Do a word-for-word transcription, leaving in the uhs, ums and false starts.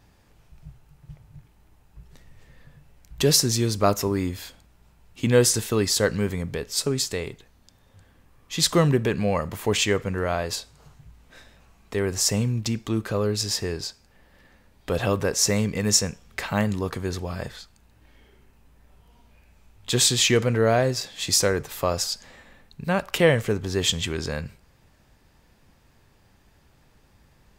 Just as he was about to leave, he noticed the filly start moving a bit, so he stayed. She squirmed a bit more before she opened her eyes. They were the same deep blue colors as his, but held that same innocent, kind look of his wife's. Just as she opened her eyes, she started to fuss, not caring for the position she was in.